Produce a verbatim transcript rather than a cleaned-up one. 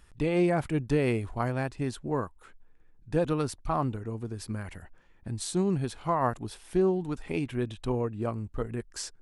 Day after day, while at his work, Daedalus pondered over this matter, and soon his heart was filled with hatred toward young Perdix.